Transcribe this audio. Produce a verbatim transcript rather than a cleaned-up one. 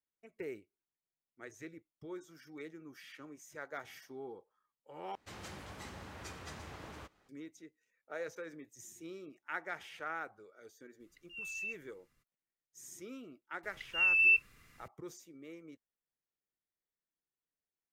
Tentei, mas ele pôs o joelho no chão e se agachou. Oh! Smith, aí a senhora Smith, sim, agachado. Aí o senhor Smith, impossível. Sim, agachado. Aproximei-me